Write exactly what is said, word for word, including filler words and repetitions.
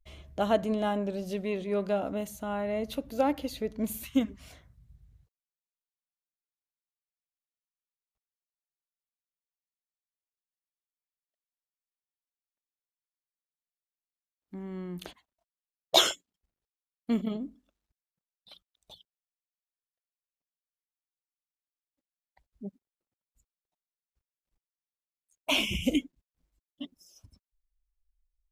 Daha dinlendirici bir yoga vesaire. Çok güzel keşfetmişsin. Hmm. Hı hı.